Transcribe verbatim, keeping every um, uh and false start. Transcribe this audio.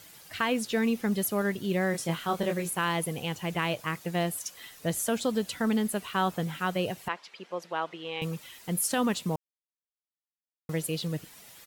Kai's journey from disordered eater to health at every size and anti-diet activist, the social determinants of health and how they affect people's well-being, and so much more. Conversation with